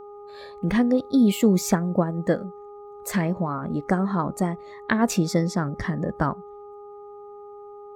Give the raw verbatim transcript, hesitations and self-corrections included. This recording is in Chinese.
你看跟艺术相关的才华也刚好在阿奇身上看得到。